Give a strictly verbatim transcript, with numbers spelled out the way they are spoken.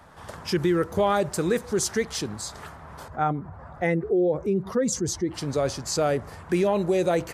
should be required to lift restrictions um, and or increase restrictions, I should say, beyond where they